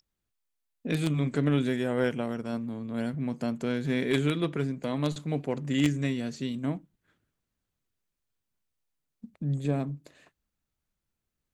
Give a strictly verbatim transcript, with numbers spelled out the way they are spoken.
Esos nunca me los llegué a ver, la verdad, no, no era como tanto de ese. Eso lo presentaba más como por Disney y así, ¿no? Ya.